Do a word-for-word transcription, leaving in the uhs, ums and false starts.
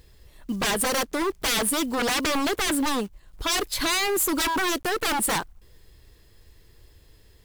बाजारातून ताजे गुलाब आणलेत आज मी. फार छान सुगंध येतोय त्यांचा.